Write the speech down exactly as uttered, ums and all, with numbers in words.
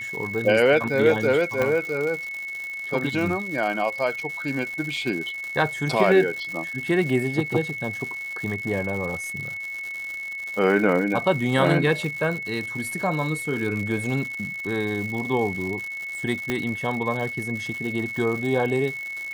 Orada evet evet evet falan. evet evet. Çok Tabii ilginç. Canım yani Hatay çok kıymetli bir şehir. Ya Türkiye'de Türkiye'de gezilecek gerçekten çok kıymetli yerler var aslında. Öyle öyle. Hatta dünyanın evet. gerçekten e, turistik anlamda söylüyorum gözünün e, burada olduğu, sürekli imkan bulan herkesin bir şekilde gelip gördüğü yerleri